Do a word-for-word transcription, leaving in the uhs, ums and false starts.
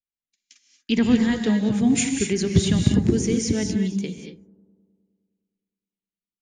Il regrette en revanche que les options proposées soient limitées.